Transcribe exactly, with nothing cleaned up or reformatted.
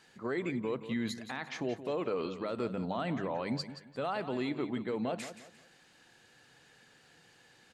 grading book used actual photos rather than line drawings, then I believe it would go much